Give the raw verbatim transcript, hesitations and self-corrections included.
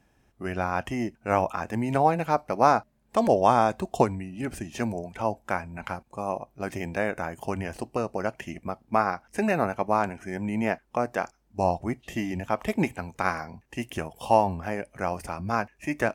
เวลาที่เราอาจจะมีน้อยนะครับแต่ว่าต้องบอกว่าทุกคนมียี่สิบสี่ชั่วโมงเท่ากันนะครับก็เราจะเห็นได้หลายคนเนี่ยซุปเปอร์โปรดักทีฟมากๆซึ่งแน่นอนนะครับว่าหนังสือเล่มนี้เนี่ยก็จะบอกวิธีนะครับเทคนิคต่างๆที่เกี่ยวข้องให้เราสามารถที่จะ